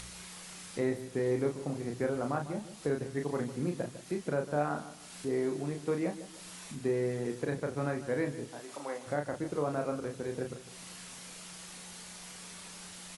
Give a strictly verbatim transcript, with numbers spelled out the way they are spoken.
Este, luego como que se pierde la magia, pero te explico por encimita. ¿Sí? Trata de una historia de tres personas diferentes, así como en cada capítulo va narrando la historia de tres personas.